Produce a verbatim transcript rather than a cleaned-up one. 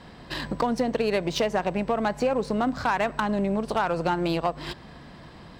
კონცენტრირების შესახებ ინფორმაცია რუსულმა მხარემ ანონიმურ წყაროსგან მიიღო.